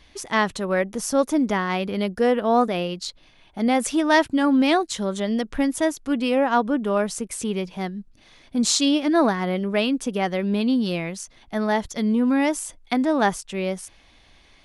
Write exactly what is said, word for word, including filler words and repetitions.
Afterward, the Sultan died in a good old age, and as he left no male children, the Princess Buddir al-Buddoor succeeded him, and she and Aladdin reigned together many years and left a numerous and illustrious